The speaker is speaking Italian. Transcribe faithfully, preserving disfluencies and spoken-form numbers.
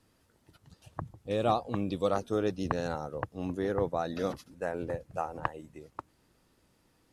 Era un divoratore di denaro, un vero vaglio delle Danaidi.